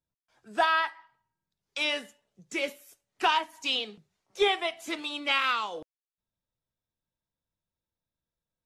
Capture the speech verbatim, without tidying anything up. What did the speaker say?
That is disgusting. Give it to me now.